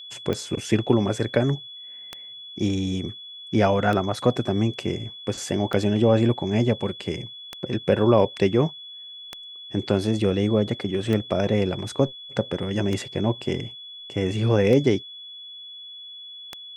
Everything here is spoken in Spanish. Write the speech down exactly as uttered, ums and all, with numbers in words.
pues su círculo más cercano y, y ahora la mascota también, que pues en ocasiones yo vacilo con ella porque el perro lo adopté yo. Entonces yo le digo a ella que yo soy el padre de la mascota, pero ella me dice que no, que, que es hijo de ella y